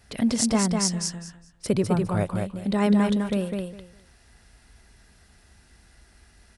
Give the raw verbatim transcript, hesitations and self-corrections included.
To understand, understand sir, sir, said Yvonne quietly, and I am not afraid.